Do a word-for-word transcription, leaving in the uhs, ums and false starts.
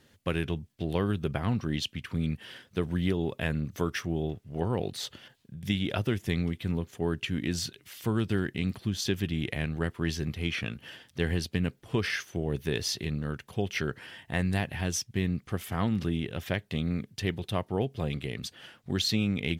but it'll blur the boundaries between the real and virtual worlds. The other thing we can look forward to is further inclusivity and representation. There has been a push for this in nerd culture, and that has been profoundly affecting tabletop role-playing games. We're seeing a